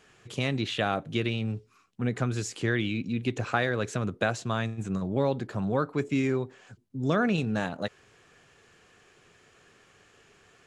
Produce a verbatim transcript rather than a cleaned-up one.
candy shop getting, when it comes to security, you, you'd get to hire like some of the best minds in the world to come work with you, learning that like